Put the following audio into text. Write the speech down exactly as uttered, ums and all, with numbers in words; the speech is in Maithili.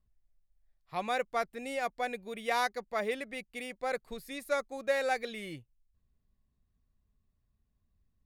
हमर पत्नी अपन गुड़ियाक पहिल बिक्री पर खुसीसँ कूदय लगलीह।